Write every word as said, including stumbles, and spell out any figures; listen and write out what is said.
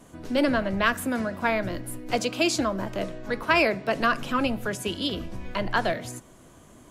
minimum and maximum requirements, educational method, required but not counting for C E, and others.